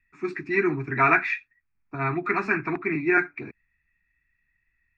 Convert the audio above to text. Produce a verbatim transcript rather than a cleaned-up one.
فلوس كتير وما ترجعلكش. فممكن اصلا انت ممكن يجيلك